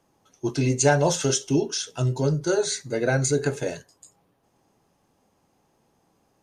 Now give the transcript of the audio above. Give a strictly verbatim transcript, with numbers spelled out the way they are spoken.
Utilitzant els festucs en comptes de grans de cafè.